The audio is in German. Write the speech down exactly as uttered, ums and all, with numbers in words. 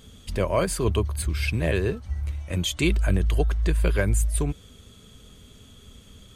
Ist der äußere Druck zu schnell, entsteht eine Druckdifferenz zum